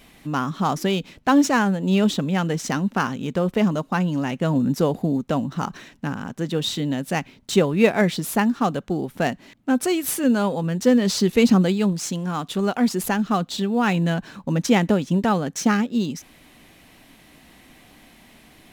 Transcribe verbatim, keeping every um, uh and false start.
嘛哈，所以当下呢你有什么样的想法也都非常的欢迎来跟我们做互动哈。那这就是呢在九月二十三号的部分。那这一次呢我们真的是非常的用心啊，除了二十三号之外呢，我们既然都已经到了嘉义，